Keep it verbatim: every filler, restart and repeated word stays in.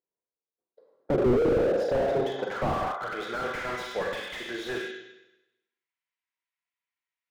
A gorilla stepped into the trunk and is now transported to the zoo.